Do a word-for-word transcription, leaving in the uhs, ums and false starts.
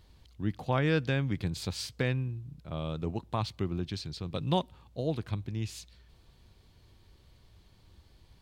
require them, we can suspend uh, the work pass privileges and so on. But not all the companies